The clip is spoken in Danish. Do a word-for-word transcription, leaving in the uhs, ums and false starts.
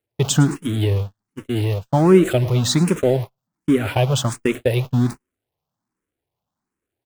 betød i, uh, i det her forrige Grand Prix Singapore, her Hypersoft dæk der ikke noget.